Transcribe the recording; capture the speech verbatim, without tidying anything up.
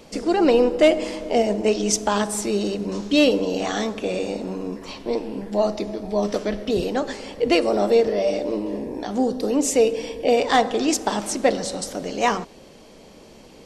Sicuramente eh, degli spazi pieni e anche mh, vuoti, vuoto per pieno devono aver mh, avuto in sé eh, anche gli spazi per la sosta delle auto.